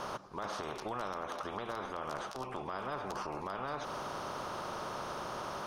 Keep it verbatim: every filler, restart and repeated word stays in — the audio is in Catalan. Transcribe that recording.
Va ser una de les primeres dones otomanes musulmanes